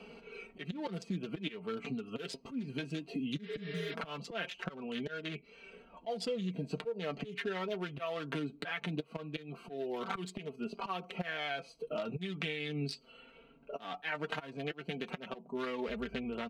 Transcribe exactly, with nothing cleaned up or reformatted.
If you want to see the video version of this, please visit youtube.com slash terminally nerdy. Also, you can support me on Patreon. Every dollar goes back into funding for hosting of this podcast, uh, new games, uh, advertising, everything to kind of help grow everything that I'm